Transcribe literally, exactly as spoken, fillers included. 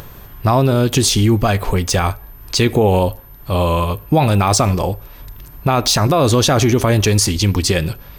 然后呢就骑 U-Bike 回家，结果呃忘了拿上楼。那想到的时候下去就发现 Jency 已经不见了，